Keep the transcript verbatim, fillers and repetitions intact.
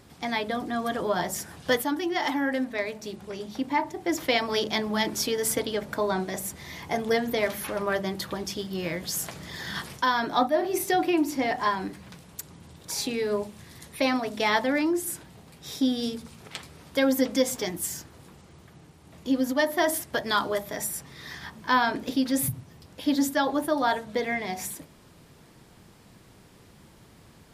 and I don't know what it was, but something that hurt him very deeply. He packed up his family and went to the city of Columbus and lived there for more than twenty years. Um, although he still came to um, to family gatherings, he there was a distance. He was with us, but not with us. Um, he just he just dealt with a lot of bitterness.